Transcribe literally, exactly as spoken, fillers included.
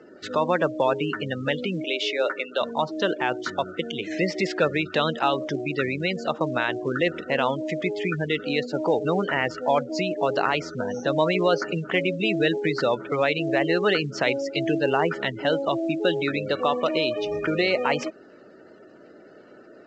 discovered a body in a melting glacier in the Austral Alps of Italy. This discovery turned out to be the remains of a man who lived around fifty-three hundred years ago, known as Ötzi or the Iceman. The mummy was incredibly well preserved, providing valuable insights into the life and health of people during the Copper Age. Today, ice